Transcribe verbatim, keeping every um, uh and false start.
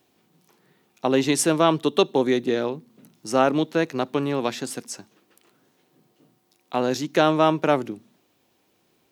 Ale že jsem vám toto pověděl, zármutek naplnil vaše srdce. Ale říkám vám pravdu.